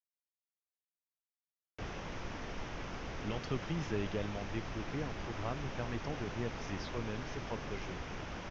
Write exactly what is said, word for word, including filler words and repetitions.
L'entreprise a également développé un programme permettant de réaliser soi-même ses propres jeux.